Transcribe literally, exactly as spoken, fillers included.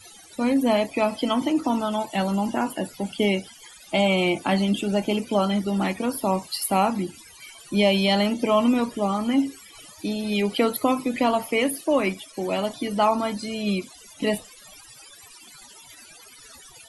Pois é, pior que não tem como eu não- ela não ter acesso, porque é, a gente usa aquele planner do Microsoft, sabe? E aí ela entrou no meu planner e o que eu desconfio que ela fez foi, tipo, ela quis dar uma de